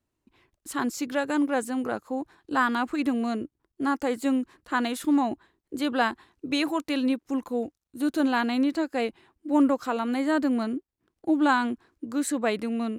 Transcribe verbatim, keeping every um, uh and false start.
सानस्रिग्रा गानग्रा जोमग्राखौ लाना फैदोंमोन, नाथाय जों थानाय समाव जेब्ला बे ह'टेलनि पुलखौ जोथोन लानायनि थाखाय बन्द खालामनाय जादोंमोन, अब्ला आं गोसो बायदोंमोन।